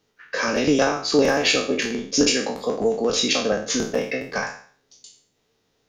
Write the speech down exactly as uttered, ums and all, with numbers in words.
卡雷利亚苏维埃社会主义自治共和国国旗上的文字被更改。